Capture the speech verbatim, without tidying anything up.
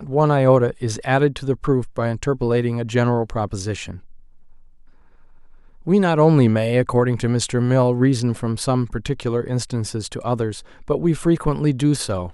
one iota is added to the proof by interpolating a general proposition. We not only may, according to Mister Mill, reason from some particular instances to others, but we frequently do so.